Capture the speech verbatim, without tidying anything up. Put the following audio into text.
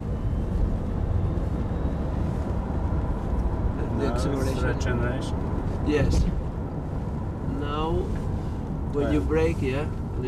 The now acceleration. Regeneration. Yes. Now, when well. you brake, yeah.